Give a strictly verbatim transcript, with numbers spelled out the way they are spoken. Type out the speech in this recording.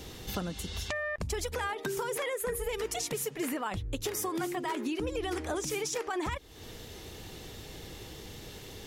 Fanatik. Çocuklar, Toys R Us'ın size müthiş bir sürprizi var. Ekim sonuna kadar yirmi liralık alışveriş yapan her